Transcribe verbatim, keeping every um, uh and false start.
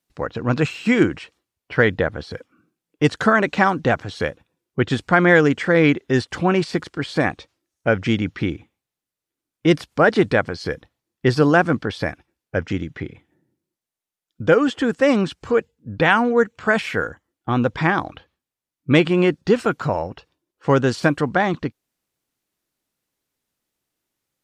exports. It runs a huge trade deficit. Its current account deficit, which is primarily trade, is twenty-six percent of G D P. Its budget deficit is eleven percent of G D P. Those two things put downward pressure on the pound, making it difficult for the central bank to